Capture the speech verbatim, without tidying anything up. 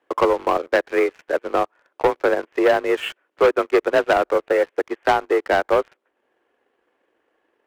alkalommal vett részt ezen a konferencián, és tulajdonképpen ezáltal fejezte ki szándékát az,